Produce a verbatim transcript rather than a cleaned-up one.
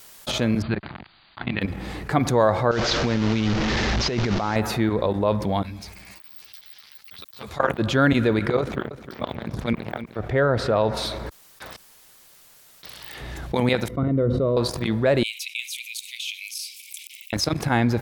questions that and come to our hearts when we say goodbye to a loved one. There's also part of the journey that we go through through moments when we have to prepare ourselves, when we have to find ourselves to be ready to answer those questions. And sometimes, if